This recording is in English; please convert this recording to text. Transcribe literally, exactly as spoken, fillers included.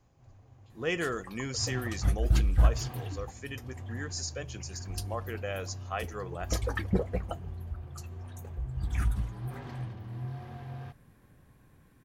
Later, new series Molten bicycles are fitted with rear suspension systems marketed as Hydrolastic.